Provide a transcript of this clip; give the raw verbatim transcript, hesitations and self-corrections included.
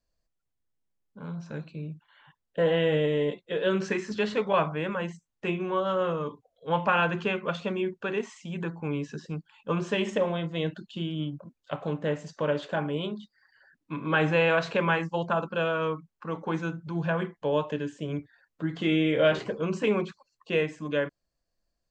Ah, saquei. É, eu, eu não sei se você já chegou a ver, mas tem uma, uma parada que eu acho que é meio parecida com isso, assim. Eu não sei se é um evento que acontece esporadicamente, mas é, eu acho que é mais voltado para para coisa do Harry Potter, assim, porque eu acho que eu não sei onde que é esse lugar,